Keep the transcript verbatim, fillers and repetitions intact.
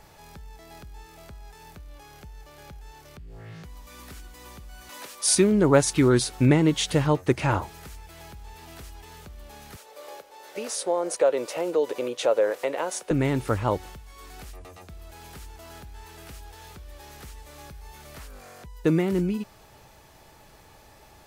Soon the rescuers managed to help the cow. These swans got entangled in each other and asked the man for help. The man immediately